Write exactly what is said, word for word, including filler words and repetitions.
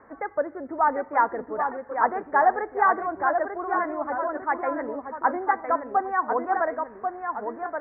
ಪರಿಶುದ್ಧವಾಗಿರುತ್ತೆ ಆ ಕರ್ಪೂರ. ಅದೇ ಕಲಬೆರಕೆ ಆಗಿರುವಂತಹ ಕರ್ಪೂರವನ್ನು ನೀವು ಹಚ್ಚುವಂತಹ ಟೈಮಲ್ಲಿ ಅದರಿಂದ ಕಪ್ಪನೆಯ ಹೊಗೆ ಬರ ಕಪ್ಪನೆಯ ಹೊಗೆ